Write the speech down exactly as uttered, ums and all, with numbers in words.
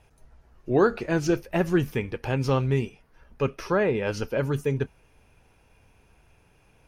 Work as if everything depends on me, but pray as if everything depends